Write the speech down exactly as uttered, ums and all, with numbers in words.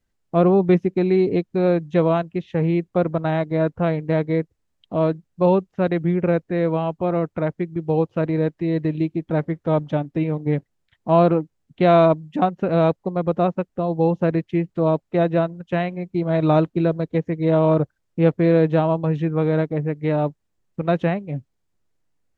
और वो बेसिकली एक जवान की शहीद पर बनाया गया था इंडिया गेट। और बहुत सारे भीड़ रहते हैं वहाँ पर, और ट्रैफिक भी बहुत सारी रहती है, दिल्ली की ट्रैफिक तो आप जानते ही होंगे। और क्या आप जान स- आपको मैं बता सकता हूँ बहुत सारी चीज़, तो आप क्या जानना चाहेंगे कि मैं लाल किला में कैसे गया, और या फिर जामा मस्जिद वगैरह कैसे गया, आप सुनना चाहेंगे?